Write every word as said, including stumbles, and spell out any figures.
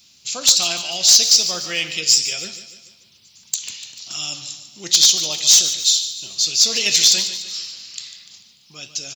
First time, all six of our grandkids together, um, which is sort of like a circus. You know, so it's sort of interesting. But uh,